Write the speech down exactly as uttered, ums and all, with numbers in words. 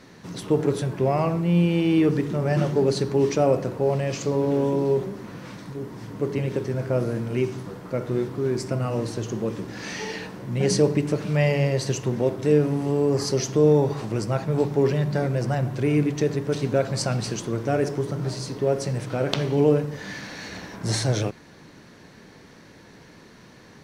стопроцентуални и обикновено кога се получава такова нешто, противникът е наказан, нали, както е станало срещу Ботев. Ние се опитвахме срещу Ботев, също влезнахме в положението, не знаем, три или четири пъти бяхме сами срещу вратаря, изпуснахме си ситуация, не вкарахме голове. За съжаление.